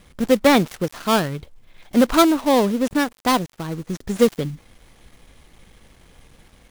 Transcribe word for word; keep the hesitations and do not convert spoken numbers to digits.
but the bench was hard, and upon the whole he was not satisfied with his position.